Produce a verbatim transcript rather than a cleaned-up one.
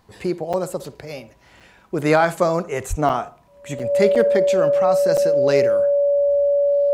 people, all that stuff's a pain. With the iPhone, it's not, because you can take your picture and process it later.